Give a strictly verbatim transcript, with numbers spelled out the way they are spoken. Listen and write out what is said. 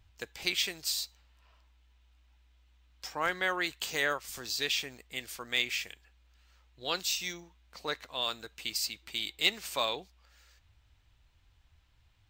the patient's primary care physician information. Once you click on the P C P info,